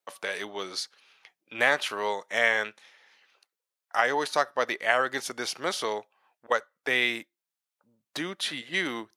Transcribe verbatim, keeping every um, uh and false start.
that it was natural. And I always talk about the arrogance of dismissal. What they do to you,